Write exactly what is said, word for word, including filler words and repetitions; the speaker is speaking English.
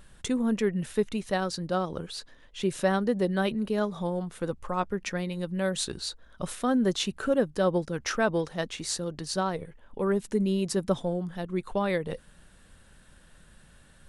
two hundred fifty thousand dollars, she founded the Nightingale Home for the Proper Training of Nurses, a fund that she could have doubled or trebled had she so desired, or if the needs of the home had required it.